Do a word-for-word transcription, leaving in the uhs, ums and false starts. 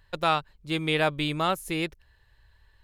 पता जे मेरा बीमा सेह्त